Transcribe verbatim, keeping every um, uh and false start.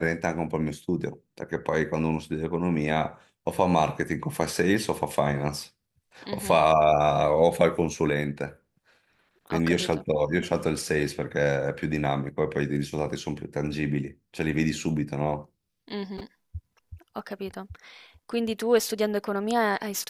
rallenta anche un po' il mio studio, perché poi quando uno studia economia o fa marketing, o fa sales, o fa finance, o Mhm. fa, o fa il consulente. Ho Quindi io capito. scelto, io scelto il sales perché è più dinamico e poi i risultati sono più tangibili, cioè li vedi subito, no? Mhm. Ho capito. Quindi tu, studiando economia, hai